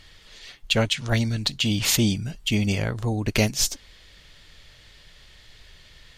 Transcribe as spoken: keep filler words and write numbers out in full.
Judge Raymond G. Thieme, Junior ruled against